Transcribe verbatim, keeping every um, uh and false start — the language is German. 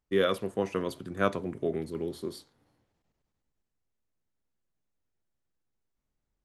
dir erstmal vorstellen, was mit den härteren Drogen so los ist.